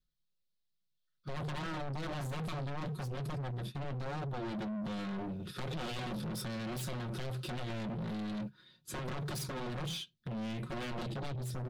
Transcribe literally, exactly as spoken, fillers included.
هو كمان الموضوع بالذات اللي هو الكوزماتيك بالبرفيوم ده بيبقى الفرق يعني في مثلا لسه منطقة في كده سان بروك اسمه روش يعني كنا قبل كده بس